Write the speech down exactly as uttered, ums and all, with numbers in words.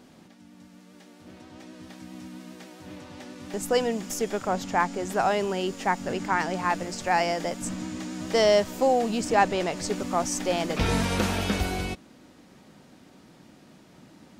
The Sleeman Supercross track is the only track that we currently have in Australia that's the full U C I B M X Supercross standard.